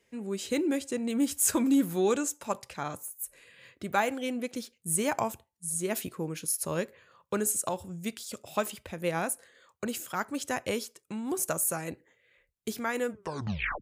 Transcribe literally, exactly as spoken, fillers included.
wo ich hin möchte, nämlich zum Niveau des Podcasts. Die beiden reden wirklich sehr oft sehr viel komisches Zeug und es ist auch wirklich häufig pervers und ich frage mich da echt, muss das sein? Ich meine,